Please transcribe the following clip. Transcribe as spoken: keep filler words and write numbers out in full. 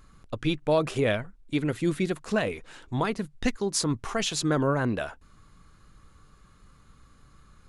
A peat bog here, even a few feet of clay, might have pickled some precious memoranda.